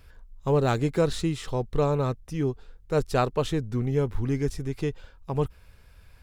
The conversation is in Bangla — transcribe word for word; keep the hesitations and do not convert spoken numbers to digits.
আমার আগেকার সেই সপ্রাণ আত্মীয় তার চারপাশের দুনিয়া ভুলে গেছে দেখে আমার